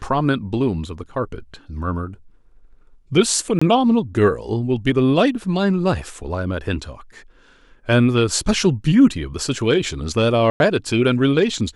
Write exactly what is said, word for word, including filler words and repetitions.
prominent blooms of the carpet, and murmured, "This phenomenal girl will be the light of my life while I am at Hintock. And the special beauty of the situation is that our attitude and relations